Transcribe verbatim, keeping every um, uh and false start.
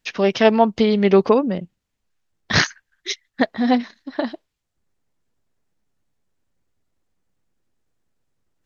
Je pourrais carrément payer mes locaux, mais...